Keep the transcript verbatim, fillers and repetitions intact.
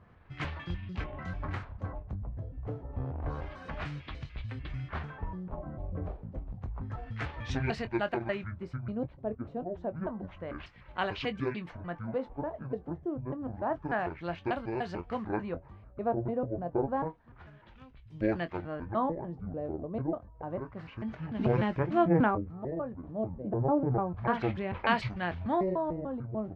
S'ha set la trenta-cinc minuts perquè això no ho sabien vostès. A les set d'informatiu vespre i després tornem nosaltres, les tardes al Com Ràdio. Eva Romero, bona tarda. Bona tarda de nou, ens diu l'Eva Romero. A veure que se sent una tarda de nou. Molt, molt bé. Ha sonat molt, molt, molt